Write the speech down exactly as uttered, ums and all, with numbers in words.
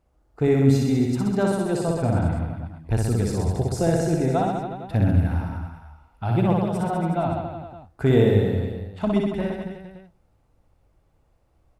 그의 음식이 창자 속에서 변하며 뱃속에서 독사의 쓸개가 되느니라. 악인은 어떤 사람인가? 그의 혀 밑에